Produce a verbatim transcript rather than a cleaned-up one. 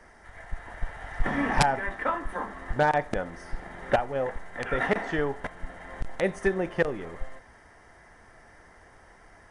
have come from? magnums that will, if they hit you, instantly kill you.